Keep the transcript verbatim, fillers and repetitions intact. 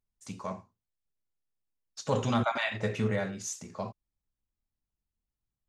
Sfortunatamente più realistico.